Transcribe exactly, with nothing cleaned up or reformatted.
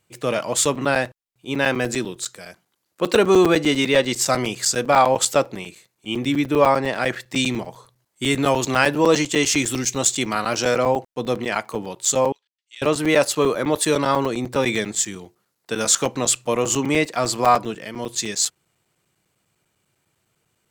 niektoré osobné, iné medziľudské. Potrebujú vedieť riadiť samých seba a ostatných, individuálne aj v tímoch. Jednou z najdôležitejších zručností manažérov, podobne ako vodcov, je rozvíjať svoju emocionálnu inteligenciu, teda schopnosť porozumieť a zvládnuť emócie.